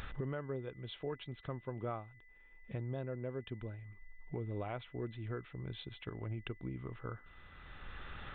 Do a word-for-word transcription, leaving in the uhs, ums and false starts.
Remember that misfortunes come from God, and men are never to blame, were the last words he heard from his sister when he took leave of her.